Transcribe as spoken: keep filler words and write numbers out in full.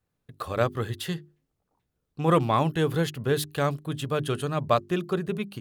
ଖରାପ ରହିଛି? ମୋର ମାଉଣ୍ଟ ଏଭରେଷ୍ଟ ବେସ୍ କ୍ୟାମ୍ପକୁ ଯିବା ଯୋଜନା ବାତିଲ କରିଦେବି କି?